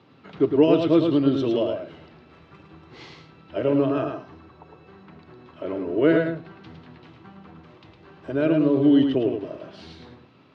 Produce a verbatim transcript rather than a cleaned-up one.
The broad's husband is alive. I don't know how. I don't know where. And I don't know who he told about us.